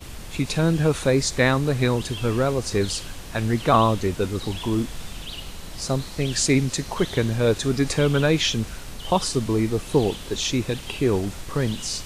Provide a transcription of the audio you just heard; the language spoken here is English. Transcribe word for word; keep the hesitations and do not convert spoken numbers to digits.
She turned her face down the hill to her relatives and regarded the little group. Something seemed to quicken her to a determination, possibly the thought that she had killed Prince.